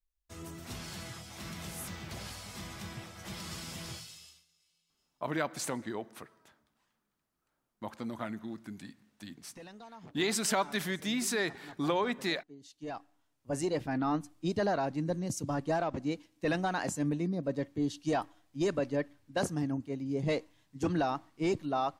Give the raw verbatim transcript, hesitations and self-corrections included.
Aber ihr habt es dann geopfert. Macht dann noch einen guten Dienst. Jesus hatte für diese Leute वज़ीर finance ईटला Rajendra ने सुबह ग्यारह बजे Telangana assembly में budget पेश किया। ये बजट दस महीनों के लिए है। जुमला एक लाख